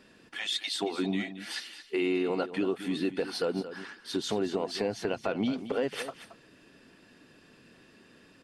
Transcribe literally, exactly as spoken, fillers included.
plus qui sont venus et on n'a pu refuser personne. Ce sont les anciens, c'est la famille, bref.